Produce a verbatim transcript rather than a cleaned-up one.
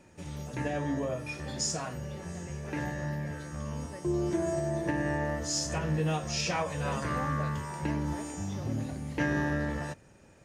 And there we were in the sand, standing up, shouting out.